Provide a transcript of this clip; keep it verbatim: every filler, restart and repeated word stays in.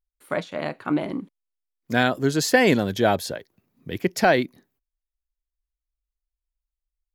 fresh air come in. Now, there's a saying on the job site, make it tight,